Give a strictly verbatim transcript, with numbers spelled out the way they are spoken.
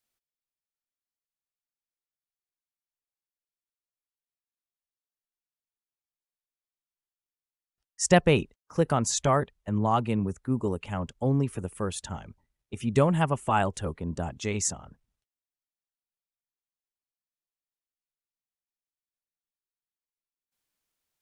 Step eight. Click on Start and log in with Google account only for the first time if you don't have a file token .json.